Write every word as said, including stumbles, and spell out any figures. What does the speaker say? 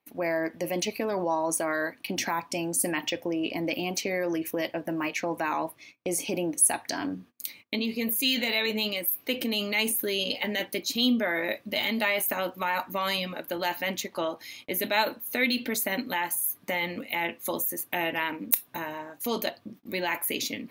where the ventricular walls are contracting symmetrically and the anterior leaflet of the mitral valve is hitting the septum. And you can see that everything is thickening nicely and that the chamber, the end diastolic volume of the left ventricle, is about thirty percent less than at full at um, uh, full relaxation.